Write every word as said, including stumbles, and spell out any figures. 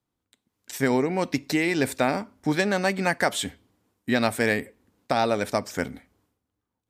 θεωρούμε ότι καίει λεφτά που δεν είναι ανάγκη να κάψει για να φέρει τα άλλα λεφτά που φέρνει.